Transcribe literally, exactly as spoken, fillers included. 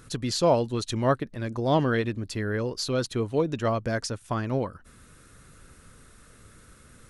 to be solved was to market an agglomerated material so as to avoid the drawbacks of fine ore.